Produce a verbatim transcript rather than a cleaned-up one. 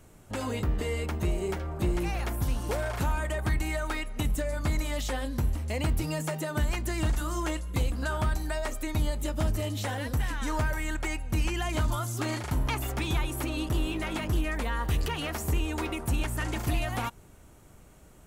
Do it big, big, big. Work hard every day with determination. Anything you set your mind to, you do it big. No underestimate your potential. You are a real big deal and you must win. S P I C E in your area. K F C with the taste and the flavor.